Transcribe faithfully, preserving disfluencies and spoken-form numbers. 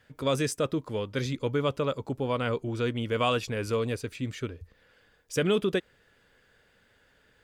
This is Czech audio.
Kvazi statu quo drží obyvatele okupovaného území ve válečné zóně se vším všudy. Se mnou tu teď